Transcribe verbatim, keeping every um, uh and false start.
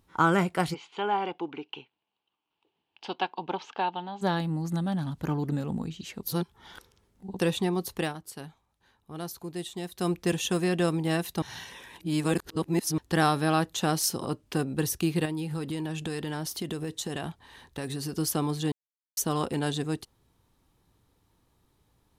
a lékaři z celé republiky. Co tak obrovská vlna zájmu znamenala pro Ludmilu Mojžíšovou? Strašně moc práce. Ona skutečně v tom Tyršově domě, v tom jí trávila čas od brzkých ranních hodin až do jedenácti do večera, takže se to samozřejmě psalo i na životě.